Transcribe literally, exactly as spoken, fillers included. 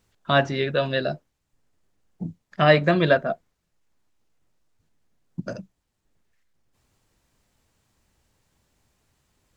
हाँ जी एकदम मिला। हाँ एकदम मिला था।